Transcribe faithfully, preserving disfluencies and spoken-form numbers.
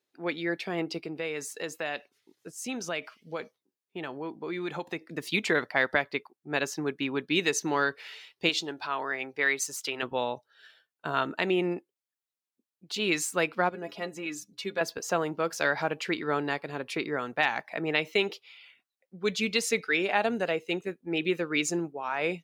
what you're trying to convey is, is that it seems like what, you know, what, what we would hope the, the future of chiropractic medicine would be, would be this more patient empowering, very sustainable. Um, I mean, geez, like Robin McKenzie's two best selling books are How to Treat Your Own Neck and How to Treat Your Own Back. I mean, I think, would you disagree, Adam, that I think that maybe the reason why